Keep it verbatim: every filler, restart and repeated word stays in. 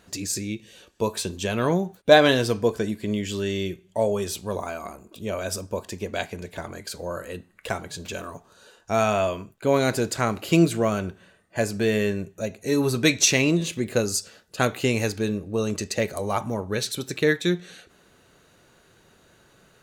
D C books in general, Batman is a book that you can usually always rely on, you know, as a book to get back into comics or in comics in general. Um, going on to Tom King's run has been like, it was a big change because Tom King has been willing to take a lot more risks with the character.